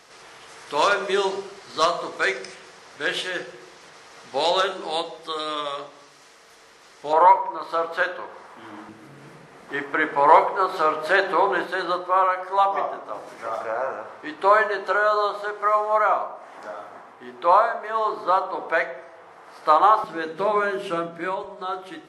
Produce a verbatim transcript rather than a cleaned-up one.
Той мил Затопек беше болен от а, порок на сърцето. И при порок на сърцето не се затваря клапите там. Да. И той не трябва да се преуморява. Да. И той Емил Затопек стана световен шампион на